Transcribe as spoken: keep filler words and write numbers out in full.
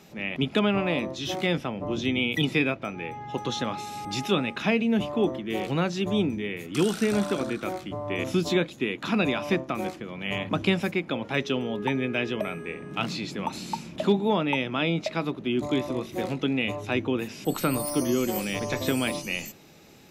ね、みっかめのね自主検査も無事に陰性だったんでほっとしてます。実はね帰りの飛行機で同じ便で陽性の人が出たって言って通知が来てかなり焦ったんですけどね、まあ、検査結果も体調も全然大丈夫なんで安心してます。帰国後はね毎日家族とゆっくり過ごせて本当にね最高です。奥さんの作る料理もねめちゃくちゃうまいしね。